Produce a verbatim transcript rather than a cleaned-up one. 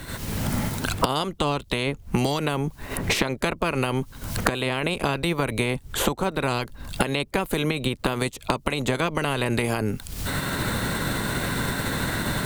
ਆਮ ਤੌਰ 'ਤੇ ਮੋਨਮ, ਸ਼ੰਕਰਭਰਨਮ, ਕਲਿਆਣੀ ਆਦਿ ਵਰਗੇ ਸੁਖਦ ਰਾਗ ਅਨੇਕਾਂ ਫਿਲਮੀ ਗੀਤਾਂ ਵਿੱਚ ਆਪਣੀ ਜਗ੍ਹਾ ਬਣਾ ਲੈਂਦੇ ਹਨ।